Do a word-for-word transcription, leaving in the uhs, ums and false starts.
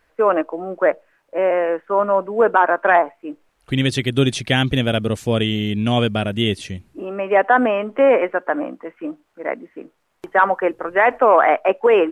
comunque eh, sono due barra tre, sì. Quindi invece che dodici campi ne verrebbero fuori nove barra dieci? Immediatamente, esattamente, sì, direi di sì. Diciamo che il progetto è, è quello,